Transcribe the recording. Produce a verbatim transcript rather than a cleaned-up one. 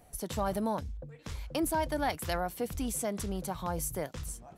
to try them on. Inside the legs, there are fifty centimeter high stilts.